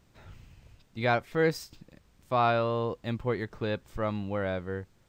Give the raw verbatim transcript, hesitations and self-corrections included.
You got first file, import your clip from wherever.